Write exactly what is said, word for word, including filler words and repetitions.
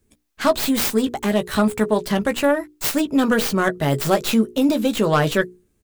Helps you sleep at a comfortable temperature? Sleep Number smart beds let you individualize your